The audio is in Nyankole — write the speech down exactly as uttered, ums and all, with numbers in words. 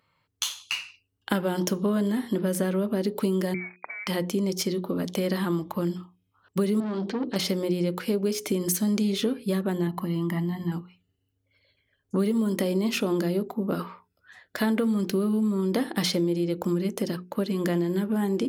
Abantu boona nibazaarwa barikwingana hatiine kirikubateera aha mukono. Buri muntu ashemereire kuheebwa ekitiinisa ondiijo yaaba naakorengana nawe. Buri muntu aine enshonga y'okubaho kandi omuntu we w'omunda ashemereire kumureetera kukorengana n'abandi